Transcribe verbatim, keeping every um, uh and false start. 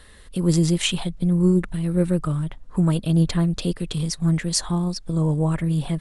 It was as if she had been wooed by a river god, who might any time take her to his wondrous halls below a watery heaven.